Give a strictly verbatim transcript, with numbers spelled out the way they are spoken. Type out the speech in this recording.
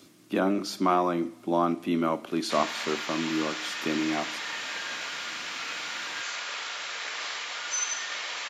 Young, smiling, blonde female police officer from New York standing out.